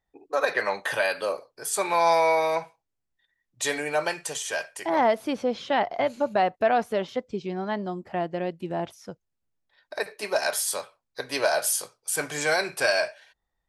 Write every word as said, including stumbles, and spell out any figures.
Non è che non credo, sono genuinamente scettico. Eh, sì, sei scettico. Eh, vabbè, però essere scettici non è non credere, è diverso. È diverso, è diverso. Semplicemente.